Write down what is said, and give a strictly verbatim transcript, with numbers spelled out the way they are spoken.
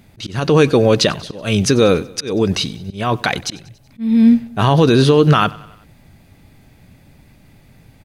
他都会跟我讲说，哎，你这个这个问题你要改进。嗯哼，然后或者是说哪